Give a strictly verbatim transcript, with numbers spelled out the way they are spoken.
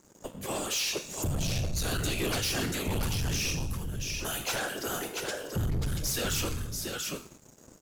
باش باش زندگی قشنگی بکنش نکردم سر شد سر شد